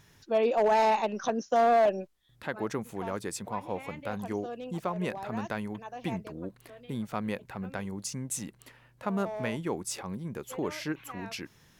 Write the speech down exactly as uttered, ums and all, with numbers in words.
very aware and concerned。泰国政府了解情况后很担忧，一方面他们担忧病毒，另一方面他们担忧经济，他们没有强硬的措施阻止